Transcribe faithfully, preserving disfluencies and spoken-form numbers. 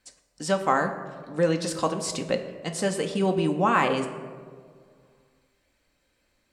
Zophar really just called him stupid and says that he will be wise